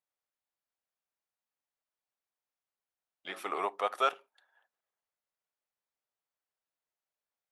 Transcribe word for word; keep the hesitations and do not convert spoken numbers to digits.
ليك في الأوروبي أكتر؟